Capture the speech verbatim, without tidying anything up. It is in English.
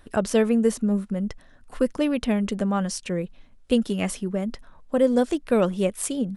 observing this movement, quickly returned to the monastery, thinking as he went what a lovely girl he had seen.